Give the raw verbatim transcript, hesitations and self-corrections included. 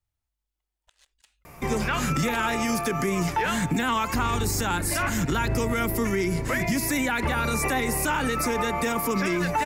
Yeah, I used to be. Now I call the shots like a referee. You see, I gotta stay solid to the death of me.